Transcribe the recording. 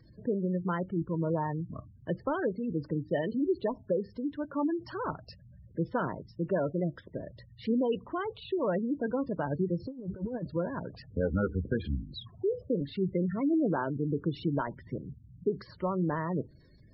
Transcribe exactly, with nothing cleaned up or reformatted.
opinion of my people, Moran. What? As far as he was concerned, he was just boasting to a common tart. Besides, the girl's an expert. She made quite sure he forgot about it as soon as the words were out. There's no suspicions. He thinks she's been hanging around him because she likes him. Big, strong man, it's